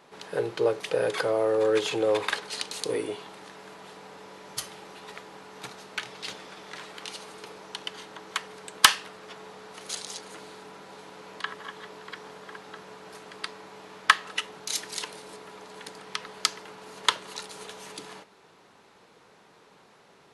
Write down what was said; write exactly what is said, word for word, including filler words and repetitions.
and plug back our original Wii.